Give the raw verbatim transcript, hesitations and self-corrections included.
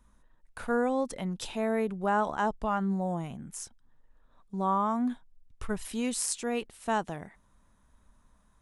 curled and carried well up on loins, long, profuse straight feather.